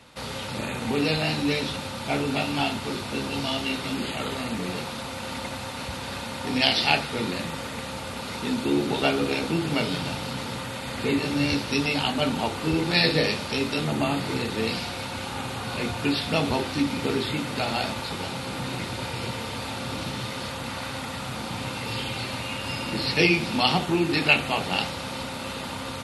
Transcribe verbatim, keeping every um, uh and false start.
বোঝে নেন যে কারুখান মার করতে জমানে কিন্তু সাধারণ বোঝে তিনি আশাট করলেন, কিন্তু উপকার লোকেরা বুঝতে পারলেন না। সেই জন্য তিনি আমার ভক্ত রূপে এসে চৈতন্য মহাপ্রভু এসে এই কৃষ্ণ ভক্তি কি করে শিখতে হয় সেই মহাপ্রভু যেটার কথা